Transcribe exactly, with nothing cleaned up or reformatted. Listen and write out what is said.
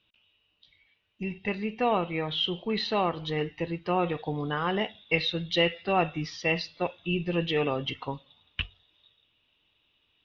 Il territorio su cui sorge il territorio comunale è soggetto a dissesto idrogeologico.